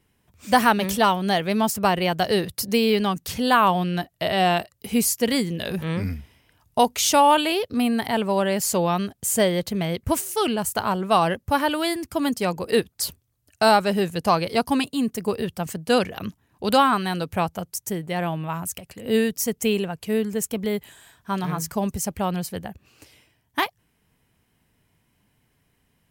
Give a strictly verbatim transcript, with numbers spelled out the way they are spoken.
Det här med mm. clowner, vi måste bara reda ut. Det är ju någon clown-hysteri eh, nu. Mm. Och Charlie, min elvaårige son, säger till mig på fullaste allvar: på Halloween kommer inte jag gå ut överhuvudtaget. Jag kommer inte gå utanför dörren. Och då har han ändå pratat tidigare om vad han ska klä ut sig till, vad kul det ska bli. Han och mm. hans kompisar planer och så vidare. Nej.